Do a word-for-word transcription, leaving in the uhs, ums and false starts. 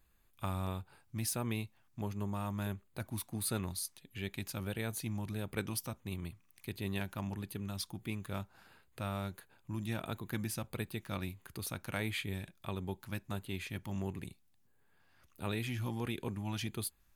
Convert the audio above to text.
A my sami možno máme takú skúsenosť, že keď sa veriaci modlia pred ostatnými, keď je nejaká modlitebná skupinka, tak ľudia ako keby sa pretekali, kto sa krajšie alebo kvetnatejšie pomodlí. Ale Ježiš hovorí o dôležitosti